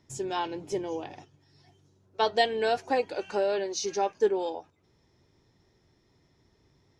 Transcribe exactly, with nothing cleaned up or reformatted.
amount of dinnerware. But then an earthquake occurred and she dropped it all.